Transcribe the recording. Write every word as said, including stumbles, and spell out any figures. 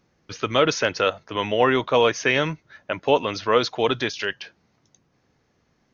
It was the Moda Center, the Memorial Coliseum, and Portland's Rose Quarter District.